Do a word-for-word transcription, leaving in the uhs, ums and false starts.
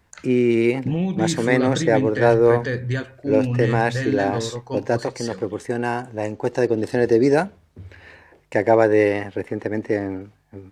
y Moody más o menos he abordado los temas y las, los datos que nos proporciona la encuesta de condiciones de vida que acaba de recientemente en, en